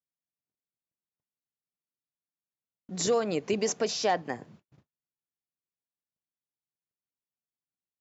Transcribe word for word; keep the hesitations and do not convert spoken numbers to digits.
Джонни, ты беспощадна.